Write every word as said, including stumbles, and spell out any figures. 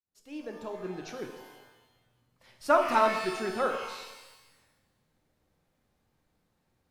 Stephen told them the truth. Sometimes the truth hurts.